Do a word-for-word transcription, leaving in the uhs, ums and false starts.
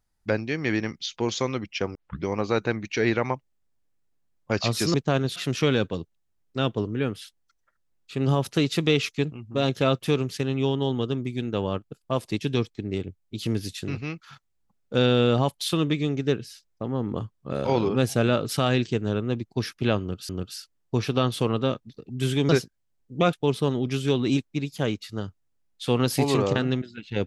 Ben diyorum ya benim spor salonu bütçem yok. Bir de ona zaten bütçe ayıramam Aslında açıkçası. bir tanesi şimdi şöyle yapalım. Ne yapalım biliyor musun? Şimdi hafta içi beş gün. Hı hı. Belki atıyorum senin yoğun olmadığın bir gün de vardır. Hafta içi dört gün diyelim ikimiz Hı için de. hı. Ee, hafta sonu bir gün gideriz. Tamam mı? Ee, Olur. mesela sahil kenarında bir koşu planlarız. Koşudan sonra da düzgün bir bak spor salonu ucuz yolda ilk bir iki ay için ha. Sonrası Olur için abi. kendimiz de şey